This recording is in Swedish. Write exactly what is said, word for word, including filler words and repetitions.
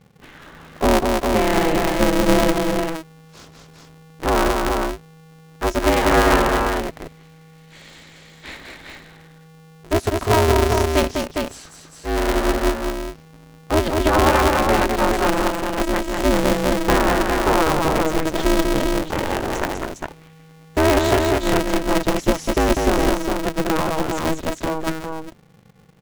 Och eh, ja, alltså det är det är så konstigt. Och jag har aldrig varit